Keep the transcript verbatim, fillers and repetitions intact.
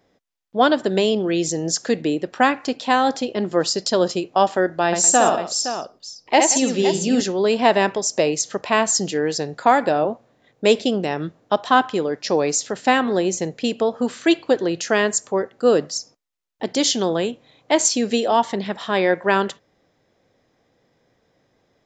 One of the main reasons could be the practicality and versatility offered by subs. S U Vs usually have ample space for passengers and cargo, making them a popular choice for families and people who frequently transport goods. Additionally, S U V often have higher ground